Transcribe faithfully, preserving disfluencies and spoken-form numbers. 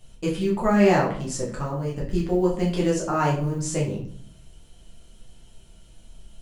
"If you cry out," he said calmly, "the people will think it is I who am singing."